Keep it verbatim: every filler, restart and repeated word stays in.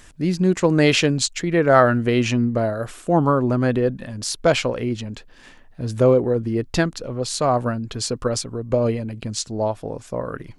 These neutral nations treated our invasion by our former limited and special agent as though it were the attempt of a sovereign to suppress a rebellion against lawful authority.